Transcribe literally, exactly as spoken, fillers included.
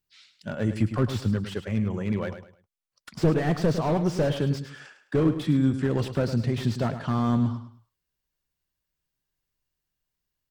uh, if you purchase the membership annually anyway. So to access all of the sessions, go to fearless presentations dot com